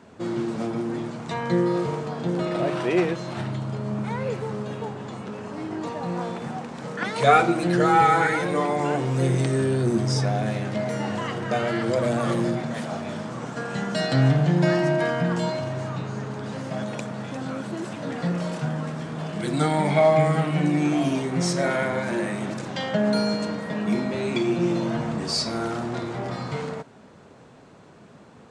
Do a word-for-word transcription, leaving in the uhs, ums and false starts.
Like this. Got me crying on the hillside about what I with no harmony inside. You made a sound.